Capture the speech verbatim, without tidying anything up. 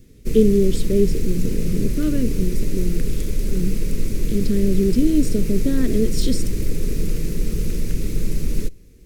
in your space, it means that you're homophobic, it means that you're um, anti-L G B T, stuff like that, and it's just